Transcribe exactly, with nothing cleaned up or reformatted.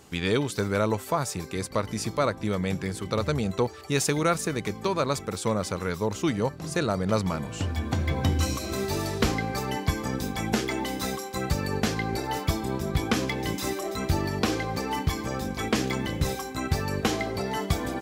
video usted verá lo fácil que es participar activamente en su tratamiento y asegurarse de que todas las personas alrededor suyo se laven las manos.